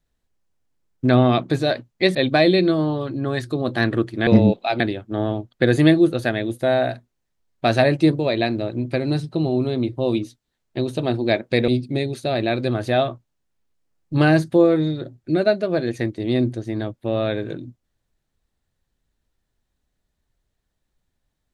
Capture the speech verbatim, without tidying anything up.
No, pues ah, es, el baile no, no es como tan rutinario, a diario, no, pero sí me gusta, o sea, me gusta pasar el tiempo bailando, pero no es como uno de mis hobbies. Me gusta más jugar, pero a mí me gusta bailar demasiado, más por, no tanto por el sentimiento, sino por,